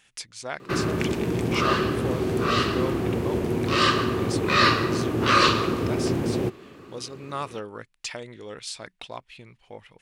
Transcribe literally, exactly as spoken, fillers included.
It's exact. Was another rectangular cyclopean portal